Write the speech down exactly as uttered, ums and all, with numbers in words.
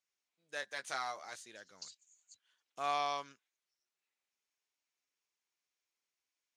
that that's how I see that going. Um,